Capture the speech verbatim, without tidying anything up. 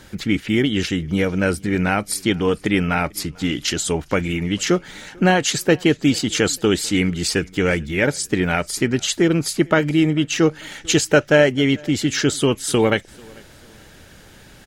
В эфир ежедневно с двенадцати до тринадцати часов по Гринвичу на частоте тысяча сто семьдесят килогерц с тринадцати до четырнадцати по Гринвичу, частота девять тысяч шестьсот сорок.